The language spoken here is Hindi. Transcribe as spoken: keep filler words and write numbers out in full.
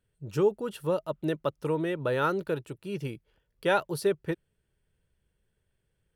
जो कुछ वह अपने पत्रों में बयान कर चुकी थी, क्या उसे फिर